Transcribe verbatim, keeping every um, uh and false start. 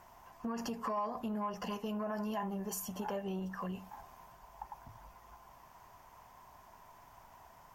Molti call, inoltre, vengono ogni anno investiti dai veicoli.